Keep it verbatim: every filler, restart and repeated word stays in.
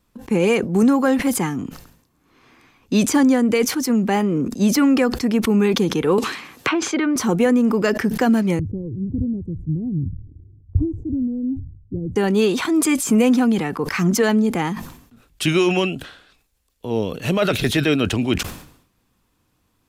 협회 문호걸 회장. 이천 년대 초중반 이종격투기 붐을 계기로 팔씨름 저변 인구가 급감하면서 인기를 맞았지만 팔씨름은 여전히 현재 진행형이라고 강조합니다. 지금은 어, 해마다 개최되는 전국의